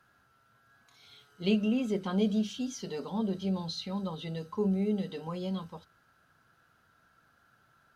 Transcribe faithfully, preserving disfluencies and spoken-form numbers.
L'église est un édifice de grande dimension dans une commune de moyenne importance.